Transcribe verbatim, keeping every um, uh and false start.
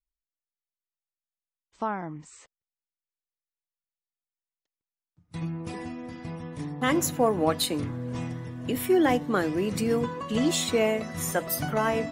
Farms. Thanks for watching. If you like my video, please share, subscribe